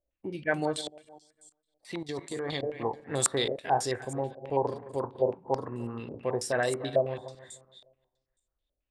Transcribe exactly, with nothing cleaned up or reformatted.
Digamos, si yo quiero ejemplo, no sé, hacer como por por por por, mm, por estar ahí, digamos